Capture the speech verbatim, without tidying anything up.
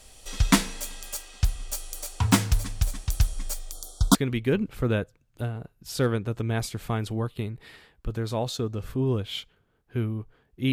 It's going to be good for that uh, servant that the master finds working, but there's also the foolish who